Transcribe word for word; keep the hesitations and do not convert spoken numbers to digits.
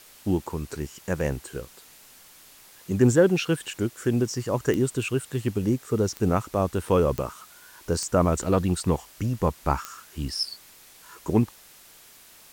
urkundlich erwähnt wird. In demselben Schriftstück findet sich auch der erste schriftliche Beleg für das benachbarte Feuerbach, das damals allerdings noch Bieberbach hieß. Grund